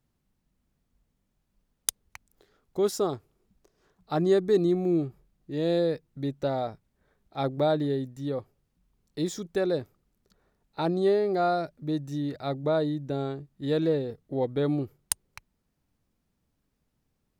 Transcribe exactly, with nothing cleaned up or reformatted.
Kosa ania benimu ye beta agba lidiyo isu tele anie nga bedi agba idan yele wo bemu